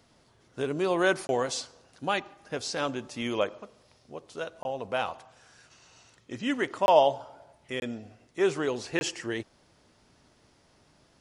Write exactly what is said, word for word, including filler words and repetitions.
that Emil read for us might have sounded to you like, what, what's that all about? If you recall, in Israel's history,